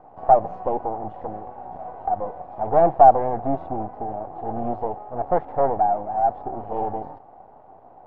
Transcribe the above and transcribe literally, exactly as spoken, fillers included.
kind of a staple instrument. Uh, but my grandfather introduced me to, uh, to the music. When I first heard it, I, I absolutely hated it.